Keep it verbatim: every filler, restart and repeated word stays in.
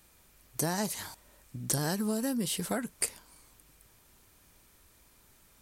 Der, der var det mye folk.